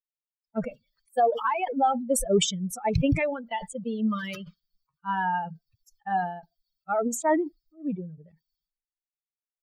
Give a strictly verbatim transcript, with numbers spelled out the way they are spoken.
Okay, so I love this ocean, so I think I want that to be my, uh, uh, are we started? What are we doing over there?